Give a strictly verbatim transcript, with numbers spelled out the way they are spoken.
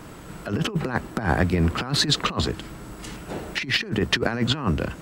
a little black bag in Klaus's closet. She showed it to Alexander.